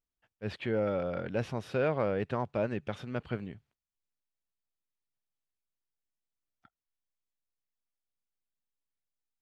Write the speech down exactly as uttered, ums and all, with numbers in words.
parce que euh, l'ascenseur euh, était en panne et personne m'a prévenu.